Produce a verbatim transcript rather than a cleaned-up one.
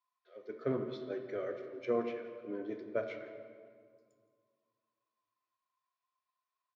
of the Columbus Light Guard from Georgia commanded the battery.